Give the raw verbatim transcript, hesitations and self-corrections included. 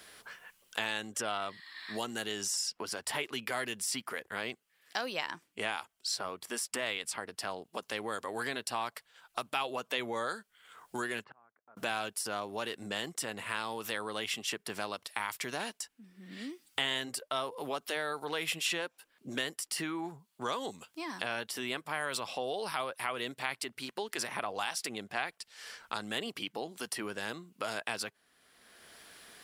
And uh, one that is was a tightly guarded secret, right? Oh, yeah. Yeah. So to this day, it's hard to tell what they were. But we're going to talk about what they were. We're going to talk about uh, what it meant and how their relationship developed after that. Mm-hmm. And uh, what their relationship meant to Rome, yeah. uh, to the empire as a whole, how it, how it impacted people, because it had a lasting impact on many people, the two of them, uh, as a